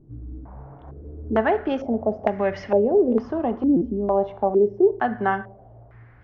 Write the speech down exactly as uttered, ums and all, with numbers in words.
Давай песенку с тобой: в своем в лесу родилась елочка, в лесу одна.